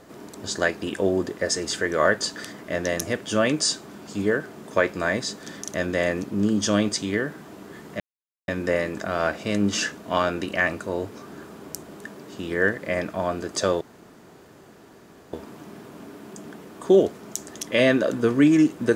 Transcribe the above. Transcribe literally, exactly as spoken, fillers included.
just like the old S A Spheriga Arts. And then hip joints here, quite nice. And then knee joints here, and then uh, hinge on the ankle here and on the toe. Cool. And the really the